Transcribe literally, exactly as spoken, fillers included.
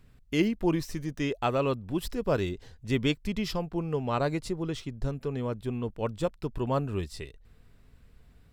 এই পরিস্থিতিতে আদালত বুঝতে পারে যে, ব্যক্তিটি সম্ভবত মারা গেছে বলে সিদ্ধান্ত নেওয়ার জন্য পর্যাপ্ত প্রমাণ রয়েছে।